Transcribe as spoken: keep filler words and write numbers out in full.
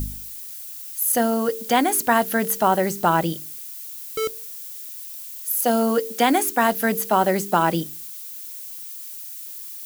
So Dennis Bradford's father's body. So Dennis Bradford's father's body.